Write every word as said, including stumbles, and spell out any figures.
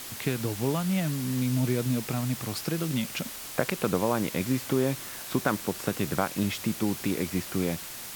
Aké dovolanie, mimoriadny opravný prostriedok, niečo? Takéto dovolanie existuje. Sú tam v podstate dva inštitúty. Existuje